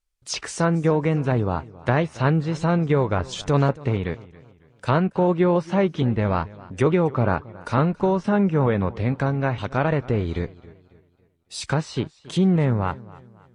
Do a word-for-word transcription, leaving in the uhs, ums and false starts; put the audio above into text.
畜産業現在は第三次産業が主となっている。観光業最近では漁業から観光産業への転換が図られている。しかし近年は